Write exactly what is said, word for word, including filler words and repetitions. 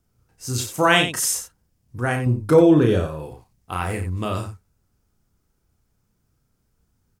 This is Franks Brangolio. I am, uh,